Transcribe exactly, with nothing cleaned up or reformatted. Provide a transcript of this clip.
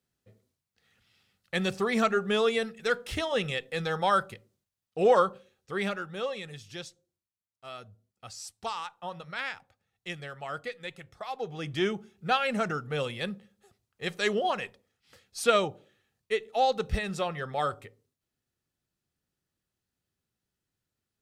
And the three hundred million dollars, they're killing it in their market. Or three hundred million dollars is just a, a spot on the map in their market, and they could probably do nine hundred million dollars if they wanted. So it all depends on your market.